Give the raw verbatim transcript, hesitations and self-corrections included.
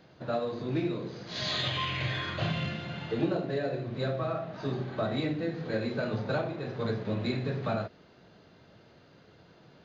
Estados Unidos. En una aldea de Jutiapa, sus parientes realizan los trámites correspondientes para